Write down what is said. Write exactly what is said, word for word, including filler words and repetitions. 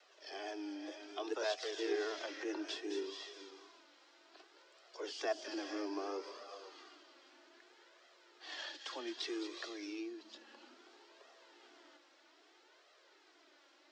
And I'm the best here I've been to or sat in a room of twenty-two degrees.